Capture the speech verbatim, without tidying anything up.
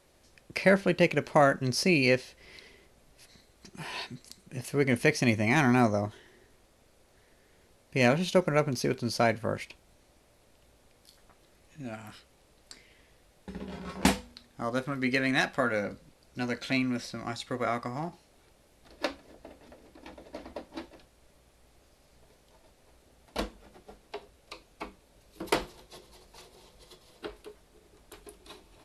carefully take it apart and see if if we can fix anything. I don't know though. But yeah, let's just open it up and see what's inside first. Yeah. I'll definitely be giving that part a, another clean with some isopropyl alcohol.